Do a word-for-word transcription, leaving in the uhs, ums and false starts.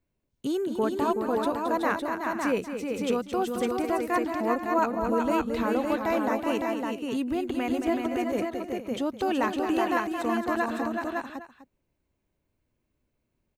ᱤᱧ ᱜᱚᱴᱟᱣ ᱠᱷᱚᱡᱚᱜ ᱠᱟᱱᱟ ᱡᱮ ᱡᱚᱛᱚ ᱥᱮᱴᱮᱨ ᱟᱠᱟᱱ ᱦᱚᱲ ᱠᱚᱣᱟᱜ ᱵᱷᱟᱹᱞᱟᱹᱭ ᱴᱷᱟᱲᱚ ᱜᱚᱴᱟᱭ ᱞᱟᱹᱜᱤᱫ ᱤᱵᱷᱮᱱᱴ ᱢᱮᱱᱮᱡᱟᱨ ᱦᱚᱛᱮᱛᱮ ᱡᱚᱛᱚ ᱞᱟᱹᱠᱛᱤᱭᱟᱱᱟᱜ ᱥᱚᱱᱛᱚᱨᱟᱜ